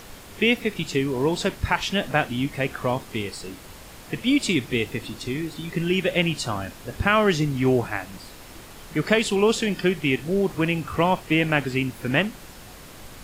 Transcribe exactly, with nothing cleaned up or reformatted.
Beer fifty-two are also passionate about the U K craft beer scene. The beauty of Beer fifty-two is that you can leave at any time. The power is in your hands. Your case will also include the award-winning craft beer magazine Ferment,